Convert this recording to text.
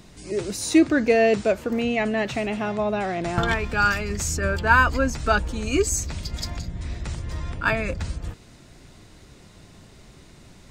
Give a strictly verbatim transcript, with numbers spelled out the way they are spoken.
super good, but for me, I'm not trying to have all that right now. All right, guys, so that was Buc-ee's. I